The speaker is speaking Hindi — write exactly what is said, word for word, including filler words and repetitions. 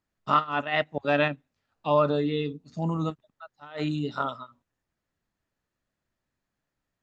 हाँ, रैप वगैरह और ये सोनू निगम का था ही। हाँ, हाँ।